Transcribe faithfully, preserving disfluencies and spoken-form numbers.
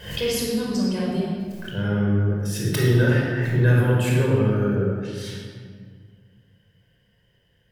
Quel souvenir vous en gardez? Euh, c'était une, une aventure. euh,